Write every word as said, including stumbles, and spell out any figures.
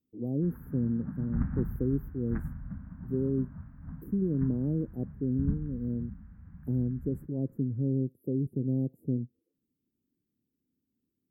wife, and um, her faith was very key in my upbringing, and um, just watching her faith in action